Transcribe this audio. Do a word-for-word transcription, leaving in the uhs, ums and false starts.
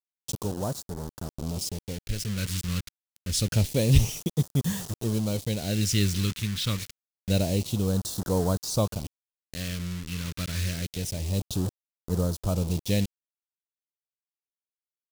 to go watch the World Cup. I must say, for a person that is not a soccer fan, even my friend Alice here is looking shocked that I actually went to go watch soccer. Um, you know, but I, I guess I had to. It was part of the journey.